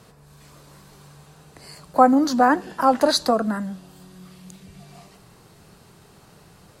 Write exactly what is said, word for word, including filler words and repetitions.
Quan uns van, altres tornen.